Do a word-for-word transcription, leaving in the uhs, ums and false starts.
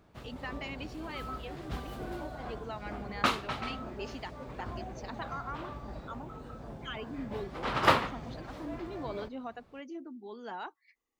Exam টাইমে বেশি হয় এবং এরকম অনেক কিছু আছে যেগুলো আমার মনে আছে যে অনেক বেশি দাগ দাগ কেটেছে। আচ্ছা আ আমার আমার আরেকদিন বলব, সমস্যা না। এখন তুমি বলো যে হঠাৎ করে যেহেতু বললা